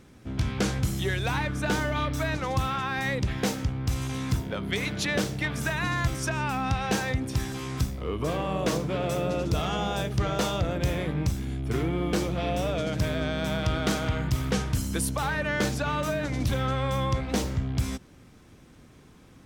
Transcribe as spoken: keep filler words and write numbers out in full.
Your lives are open wide. The V-chip gives them sight of all the life running through her hair. The spiders all in tune.